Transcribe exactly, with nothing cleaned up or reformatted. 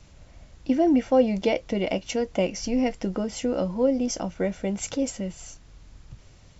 even before you get to the actual text you have to go through a whole list of reference cases